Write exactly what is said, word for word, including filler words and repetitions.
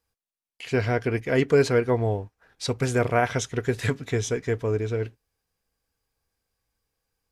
Ajá, creo que ahí puedes saber como sopes de rajas, creo que, te- que, se- que podría saber.